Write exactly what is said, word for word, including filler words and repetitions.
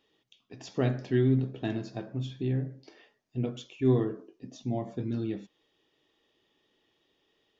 It spread through the planet's atmosphere and obscured its more familiar